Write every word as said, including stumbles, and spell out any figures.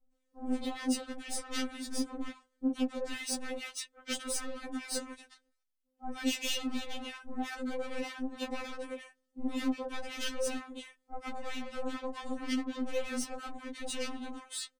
Удивительно происходящее со мной, не пытаясь понять, что со мной происходит. Ощущения меня, мягко говоря, не порадовали. Я попадавшись за мне, по моим ногам похоже был привязан какой-то тяжелый груз.